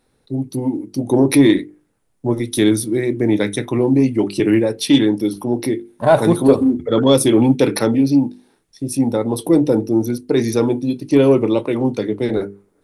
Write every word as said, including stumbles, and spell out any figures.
Tú, tú, tú como que, como que quieres eh, venir aquí a Colombia y yo quiero ir a Chile, entonces como que Ah, casi como si justo. fuéramos a hacer un intercambio sin, sin, sin darnos cuenta, entonces precisamente yo te quiero devolver la pregunta, qué pena.